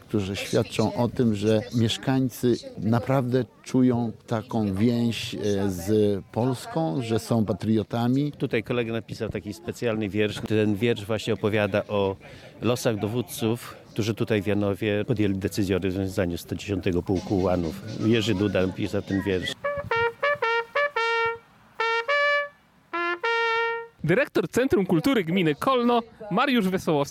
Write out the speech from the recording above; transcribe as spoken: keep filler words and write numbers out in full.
którzy świadczą o tym, że mieszkańcy naprawdę czują taką więź z Polską, że są patriotami. Tutaj kolega napisał taki specjalny wiersz. Ten wiersz właśnie opowiada o losach dowódców, którzy tutaj w Janowie podjęli decyzję o rozwiązaniu sto dziesiątego Pułku Ułanów. Jerzy Duda napisał ten wiersz. Dyrektor Centrum Kultury Gminy Kolno Mariusz Wesołowski.